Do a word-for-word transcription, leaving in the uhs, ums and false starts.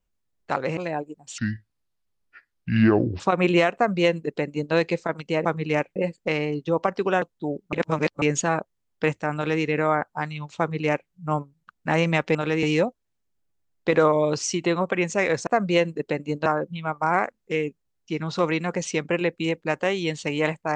Tal vez a alguien así. sí. Y a vos, Familiar también, dependiendo de qué familiar, familiar es. Eh, yo particular, tú no piensa prestándole dinero a, a ningún familiar, no, nadie me apenas le he pedido, pero sí tengo experiencia, o sea, también dependiendo, mi mamá eh, tiene un sobrino que siempre le pide plata y enseguida le está